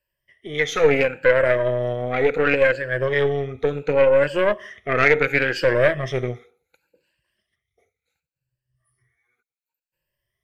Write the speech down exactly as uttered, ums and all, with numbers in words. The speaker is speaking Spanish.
Y eso bien, pero ahora como hay problemas y me toque un tonto o algo de eso, la verdad que prefiero ir solo, ¿eh? No sé tú.